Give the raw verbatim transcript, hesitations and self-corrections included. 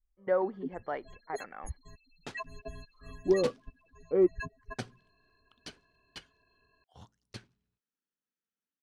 know he had, like, I don't know. Well, it...